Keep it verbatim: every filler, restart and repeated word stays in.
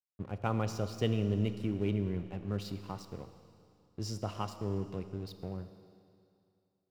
I found myself standing in the N I C U waiting room at Mercy Hospital. This is the hospital where Blakely was born.